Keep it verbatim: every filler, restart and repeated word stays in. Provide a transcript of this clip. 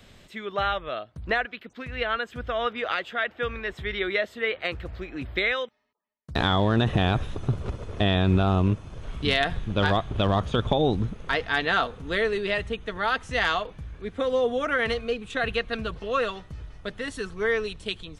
to lava. Now, to be completely honest with all of you, I tried filming this video yesterday and completely failed. An hour and a half, and um, yeah, the rock, I, the rocks are cold. I I know. Literally, we had to take the rocks out. We put a little water in it, maybe try to get them to boil. But this is literally taking